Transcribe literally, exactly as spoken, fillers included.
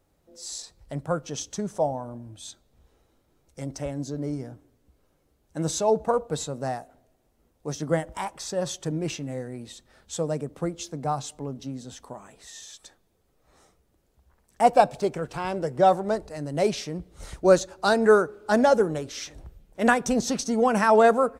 and purchased two farms in Tanzania. And the sole purpose of that was to grant access to missionaries so they could preach the gospel of Jesus Christ. At that particular time, the government and the nation was under another nation. In nineteen sixty-one, however,